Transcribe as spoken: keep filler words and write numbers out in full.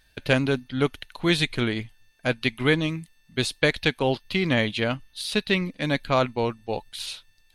The attendant looked quizzically at the grinning, bespectacled teenager sitting in a cardboard box.